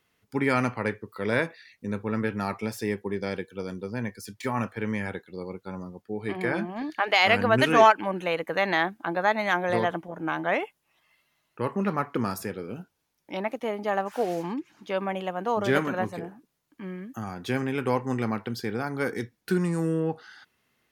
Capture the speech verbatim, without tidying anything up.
இப்படியான படைப்புகளை இந்த புலம்பெயர் நாட்டுல செய்யக்கூடியதா இருக்கிறதுன்றது எனக்கு சிட்டியான பெருமையா இருக்கிறது. அவருக்கு நம்ம அங்க போகிக்க ம். அந்த அரங்கு வந்து நிறைய டாட்மூண்ட்ல இருக்குது என்ன? அங்கதான் நாங்கள் டாட் எல்லாரும் போறாங்க. டாட்மூண்ட்ல மட்டுமா செய்யறது? எனக்கு தெரிஞ்ச அளவுக்கு ஓம் ஜெர்மனில வந்து ஒரு ஜெர்மன் இடத்துல தான் ஓகே சொல்றேன். ம் ஆ ஜெர்மனில டாட்மூண்ட்ல மட்டும் செய்யறது. அங்க எத்தனையோ